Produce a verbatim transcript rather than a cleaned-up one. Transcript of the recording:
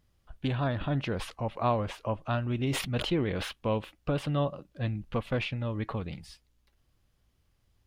behind hundreds of hours of unreleased materials, both personal and professional recordings.